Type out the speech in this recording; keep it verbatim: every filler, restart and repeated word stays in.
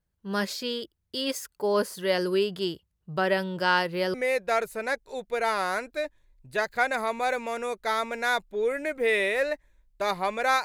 मसी east coast रेलवेगी Baranga railway में दर्शनक उपरांत जखन हमर मनोकामना पूर्ण भेल तऽ हमरा